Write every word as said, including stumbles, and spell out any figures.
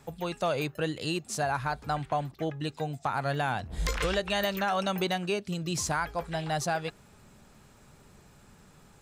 po ito April eighth sa lahat ng pampublikong paaralan. Tulad nga ng naunang binanggit, hindi sakop ng nasabing